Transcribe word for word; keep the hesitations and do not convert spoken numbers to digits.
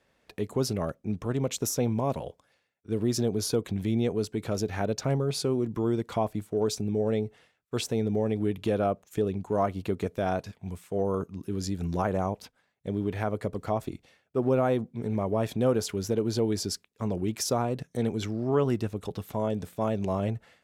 a Cuisinart, and pretty much the same model. The reason it was so convenient was because it had a timer, so it would brew the coffee for us in the morning. First thing in the morning, we'd get up feeling groggy, go get that before it was even light out, and we would have a cup of coffee. But what I and my wife noticed was that it was always just on the weak side, and it was really difficult to find the fine line